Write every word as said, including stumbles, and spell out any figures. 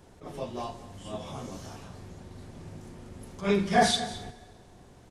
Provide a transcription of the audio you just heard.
of Allah subhanahu wa ta'ala. Conquest